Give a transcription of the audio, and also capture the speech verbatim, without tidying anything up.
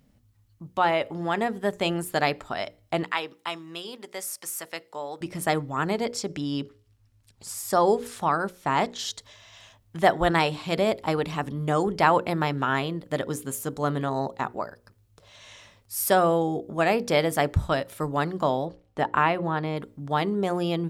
But one of the things that I put, and I, I made this specific goal because I wanted it to be so far-fetched that when I hit it, I would have no doubt in my mind that it was the subliminal at work. So what I did is I put for one goal that I wanted one million